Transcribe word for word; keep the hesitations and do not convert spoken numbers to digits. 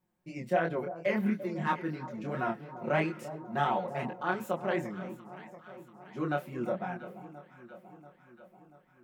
in charge of everything happening to Jonah right now. And unsurprisingly, Jonah feels abandoned.